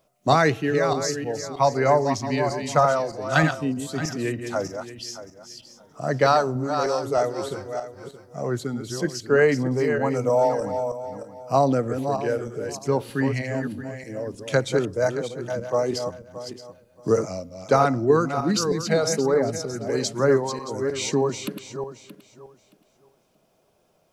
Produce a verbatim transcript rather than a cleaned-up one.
My heroes will probably always be as a child, the nineteen sixty-eight Tigers. I got remembers I was I was in the sixth grade when they won it all, and I'll never forget it. It's Bill Freehand, you know, the catcher, the backup at Price. Uh, Don Wirt recently passed away on third base. Ray Orr, short.